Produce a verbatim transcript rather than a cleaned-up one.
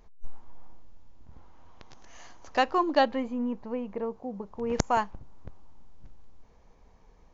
в каком году зенит выиграл кубок уефа